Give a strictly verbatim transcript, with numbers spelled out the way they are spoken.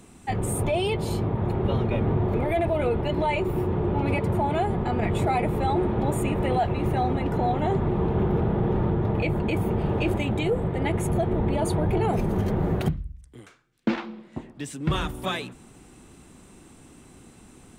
At stage, film game. We're gonna go to A Good Life when we get to Kelowna. I'm gonna try to film. We'll see if they let me film in Kelowna. If if if they do, the next clip will be us working out. This is my fight.